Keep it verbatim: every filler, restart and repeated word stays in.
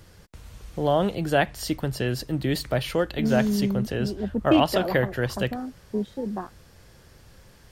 Long exact sequences induced by short exact sequences are also characteristic.